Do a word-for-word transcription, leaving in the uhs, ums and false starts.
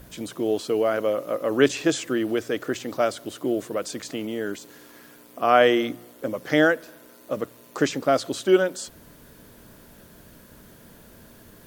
Christian school, so I have a, a rich history with a Christian classical school for about sixteen years. I am a parent of a Christian classical student.